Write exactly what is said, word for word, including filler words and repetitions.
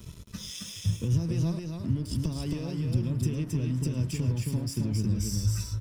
Ravera montre par ailleurs de l'intérêt pour la littérature d'enfance et de jeunesse.